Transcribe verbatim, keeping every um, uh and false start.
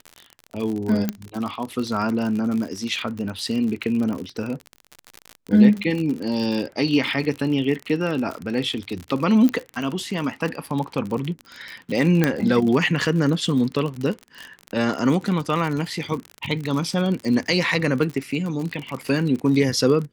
او ان إمم. انا احافظ على ان انا ما اذيش حد نفسيا بكلمه انا قلتها. إمم. ولكن آه، اي حاجه تانية غير كده لا، بلاش الكده. طب انا ممكن انا بصي انا محتاج افهم اكتر برضو، لان لو احنا خدنا نفس المنطلق ده آه، انا ممكن اطلع لنفسي حج- حجه مثلا ان اي حاجه انا بكذب فيها ممكن حرفيا يكون ليها سبب